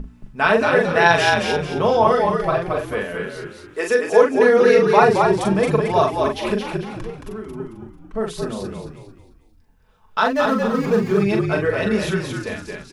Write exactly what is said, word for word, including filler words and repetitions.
Neither in national nor in private affairs is it ordinarily advisable to make a bluff which can come through personally. I never believe in doing it under any circumstances.